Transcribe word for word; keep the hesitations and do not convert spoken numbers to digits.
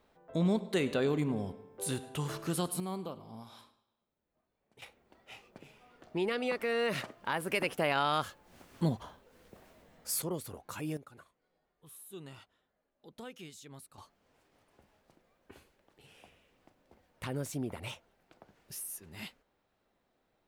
思っていたよりもずっと複雑なんだな。南谷君、預けてきたよ。もうそろそろ開演かな。すね。待機しますか。楽しみだね。すね。